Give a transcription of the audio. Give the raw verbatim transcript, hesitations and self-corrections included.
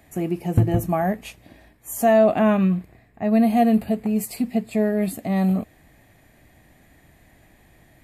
because it is March. So um, I went ahead and put these two pictures, and